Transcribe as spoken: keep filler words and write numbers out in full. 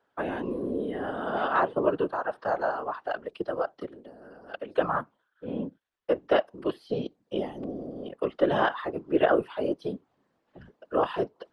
يعني عارفة برضه اتعرّفت على واحدة قبل كده وقت ال الجامعة. إمم. ابدأ بُصّي، يعني قُلت لها حاجة كبيرة أوي في حياتي، راحت